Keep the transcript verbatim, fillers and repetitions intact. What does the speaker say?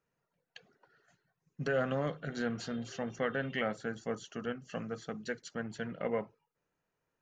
There are no exemptions from certain classes for students from the subjects mentioned above.